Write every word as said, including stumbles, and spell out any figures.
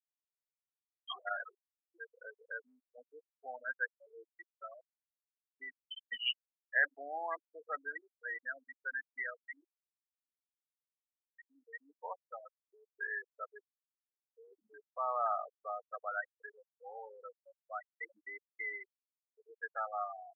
É bom a pessoa saber o inglês, né? Um diferencial bem, bem importante. Você saber para trabalhar em empresa fora, para entender que você está lá